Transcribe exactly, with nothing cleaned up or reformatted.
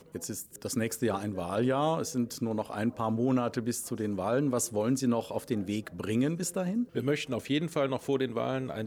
Jetzt ist das nächste Jahr ein Wahljahr. Es sind nur noch ein paar Monate bis zu den Wahlen. Was wollen Sie noch auf den Weg bringen bis dahin? Wir möchten auf jeden Fall noch vor den Wahlen ein